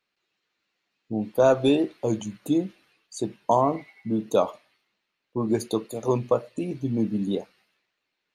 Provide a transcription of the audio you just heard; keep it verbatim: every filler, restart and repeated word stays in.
Vous avez ajouté sept ans plus tard pour stocker une partie du mobilier.